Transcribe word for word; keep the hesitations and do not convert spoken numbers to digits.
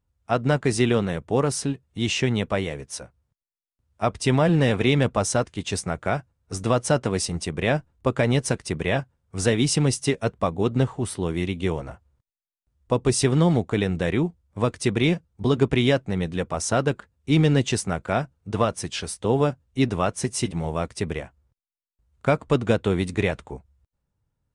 Однако зеленая поросль еще не появится. Оптимальное время посадки чеснока с двадцатого сентября по конец октября, в зависимости от погодных условий региона. По посевному календарю в октябре благоприятными для посадок именно чеснока двадцать шестого и двадцать седьмого октября. Как подготовить грядку?